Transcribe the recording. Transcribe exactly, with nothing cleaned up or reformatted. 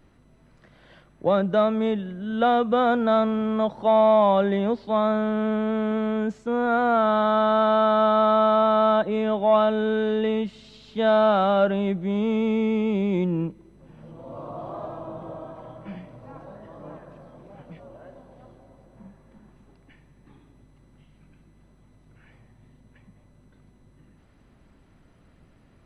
ودم لبنا خالصا سائغا للشاربين